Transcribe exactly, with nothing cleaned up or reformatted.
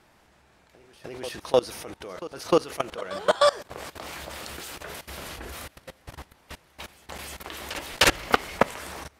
I think we should close the front door. Let's close the front door. Anyway.